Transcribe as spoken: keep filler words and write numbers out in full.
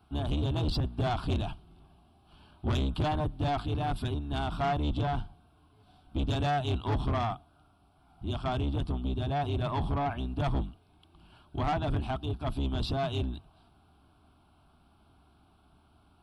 هي ليست داخلة، وإن كانت داخلة فإنها خارجة بدلائل أخرى، هي خارجة بدلائل أخرى عندهم. وهذا في الحقيقة في مسائل